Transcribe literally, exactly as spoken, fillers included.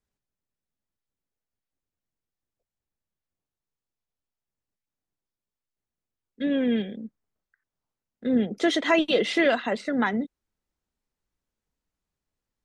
嗯嗯，就是它也是还是蛮